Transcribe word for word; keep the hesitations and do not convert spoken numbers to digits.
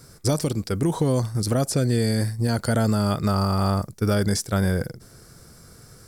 Zatvrnuté brucho, zvracanie, nejaká rana na teda jednej strane